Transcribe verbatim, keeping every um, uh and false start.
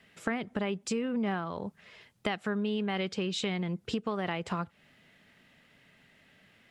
different, but I do know that for me, meditation and people that I talk